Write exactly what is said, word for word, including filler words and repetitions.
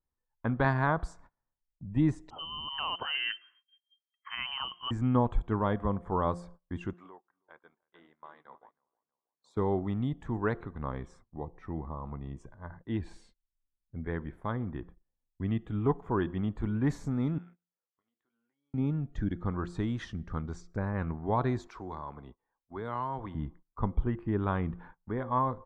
And perhaps this is not the right one for us. We should look at an A minor one. So we need to recognize what true harmony is, uh, is and where we find it. We need to look for it. We need to listen in, lean into the conversation to understand what is true harmony. Where are we completely aligned? Where are